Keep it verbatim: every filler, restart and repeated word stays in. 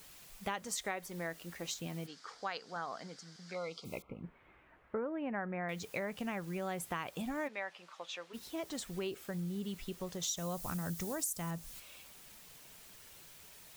That describes American Christianity quite well, and it's very convicting. Early in our marriage, Eric and I realized that in our American culture, we can't just wait for needy people to show up on our doorstep.